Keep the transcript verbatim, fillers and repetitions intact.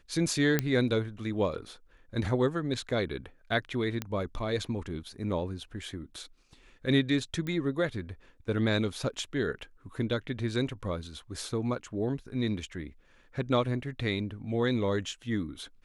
Sincere he undoubtedly was, and however misguided, actuated by pious motives in all his pursuits. And it is to be regretted that a man of such spirit, who conducted his enterprises with so much warmth and industry, had not entertained more enlarged views,